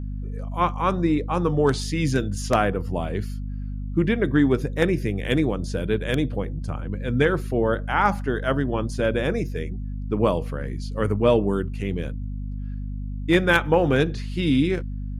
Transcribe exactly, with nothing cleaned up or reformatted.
on the on the more seasoned side of life who didn't agree with anything anyone said at any point in time. And therefore, after everyone said anything, the well phrase or the well word came in. In that moment, he